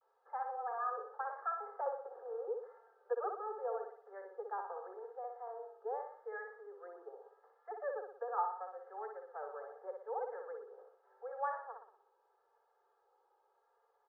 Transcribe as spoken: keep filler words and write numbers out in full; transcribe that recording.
traveling around, trying to conversate with you. The Bookmobile is here to kick off a reading campaign, Get Cherokee Reading. This is a spinoff from the Georgia program, Get Georgia Reading. We wanted to